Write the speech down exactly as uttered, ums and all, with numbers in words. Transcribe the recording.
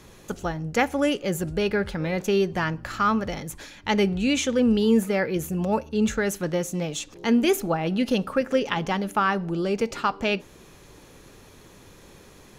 The plan definitely is a bigger community than confidence, and it usually means there is more interest for this niche. And this way, you can quickly identify related topics